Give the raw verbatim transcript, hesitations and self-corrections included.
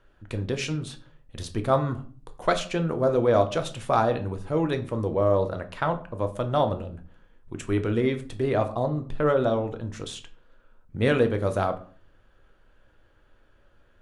conditions, it has become questioned whether we are justified in withholding from the world an account of a phenomenon which we believe to be of unparalleled interest, merely because our